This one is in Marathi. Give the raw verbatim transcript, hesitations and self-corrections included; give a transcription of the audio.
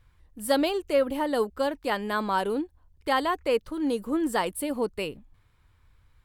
जमेल तेवढ्या लवकर त्यांना मारून त्याला तेथून निघून जायचे होते.